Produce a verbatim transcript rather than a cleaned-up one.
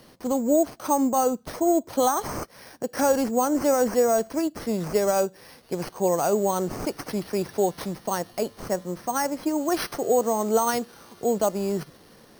For the Wolf Combo Tool Plus, the code is one zero zero three two zero. Give us a call on oh one six two three four two five eight seven five. If you wish to order online, all W's